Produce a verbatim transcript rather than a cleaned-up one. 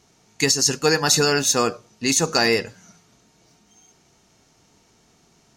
que se acercó demasiado al sol, le hizo caer.